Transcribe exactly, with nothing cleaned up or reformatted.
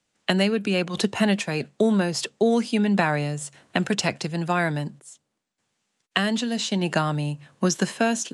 and they would be able to penetrate almost all human barriers and protective environments. Angela Shinigami was the first